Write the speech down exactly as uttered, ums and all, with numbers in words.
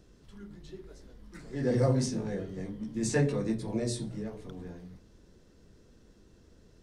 Tout le budget passe là. Oui, d'ailleurs, oui, c'est vrai. Il y a des scènes qui ont été tournées sous bière, enfin, on verra.